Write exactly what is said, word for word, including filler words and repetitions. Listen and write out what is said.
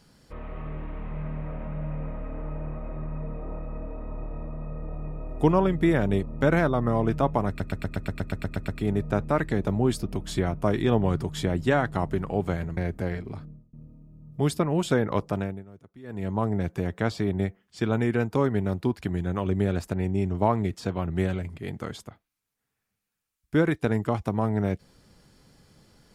Kun olin pieni, perheellämme oli tapana kiinnittää tärkeitä muistutuksia tai ilmoituksia jääkaapin oveen magneeteilla. Muistan usein ottaneeni noita pieniä magneetteja käsiini, sillä niiden toiminnan tutkiminen oli mielestäni niin vangitsevan mielenkiintoista. Pyörittelin kahta magneettia